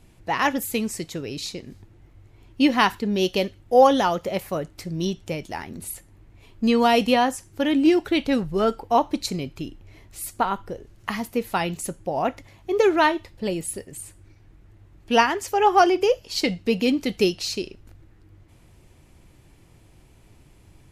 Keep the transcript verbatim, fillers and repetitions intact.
embarrassing situation. You have to make an all-out effort to meet deadlines. New ideas for a lucrative work opportunity sparkle as they find support in the right places. Plans for a holiday should begin to take shape.